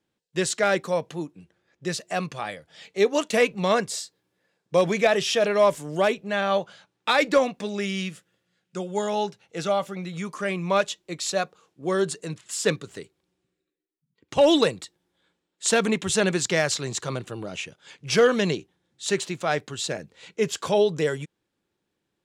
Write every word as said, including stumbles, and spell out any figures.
this guy called Putin, this empire. It will take months, but we got to shut it off right now. I don't believe the world is offering the Ukraine much except words and sympathy. Poland, seventy percent of its gasoline is coming from Russia. Germany, sixty-five percent. It's cold there.